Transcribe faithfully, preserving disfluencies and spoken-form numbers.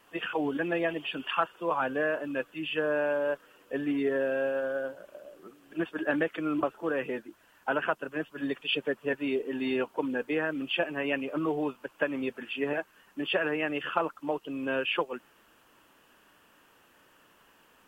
يخول لنا يعني باش نتحصلوا على النتيجة اللي بالنسبة للأماكن المذكورة هذه، على خاطر بالنسبة للاكتشافات هذه اللي قمنا بها من شأنها يعني النهوض بالتنمية بالجهة، من شأنها يعني خلق موطن شغل